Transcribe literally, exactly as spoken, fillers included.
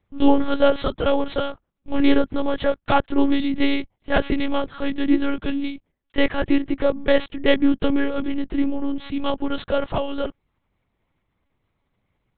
दोन हजार सतरा वर्सा मणिरत्नमाच्या कात्रु वेलीझे ह्या सिनेमात हैदरी झळकल्ली, ते खातीर तिका बेस्ट डेब्यू तमिळ अभिनेत्री म्हणून सीमा पुरस्कार फावो जालो.